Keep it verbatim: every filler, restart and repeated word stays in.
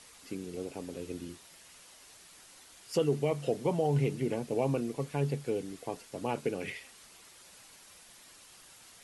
จริงเราจะทำอะไรกันดีสรุปว่าผมก็มองเห็นอยู่นะแต่ว่ามันค่อนข้างจะเกินความสามารถไปหน่อย